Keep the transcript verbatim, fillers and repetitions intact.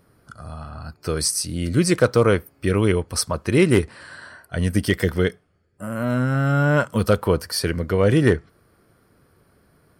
А, то есть и люди, которые впервые его посмотрели, они такие как бы вот так вот все время говорили.